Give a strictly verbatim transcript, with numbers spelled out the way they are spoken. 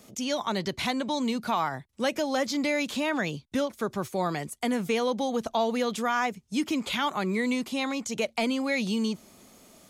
Deal on a dependable new car. Like a legendary Camry, built for performance and available with all-wheel drive, you can count on your new Camry to get anywhere you need.